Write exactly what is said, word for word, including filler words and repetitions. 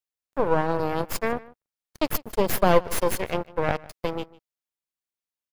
A wrong answer. Takes me to a slide that says they're incorrect. They need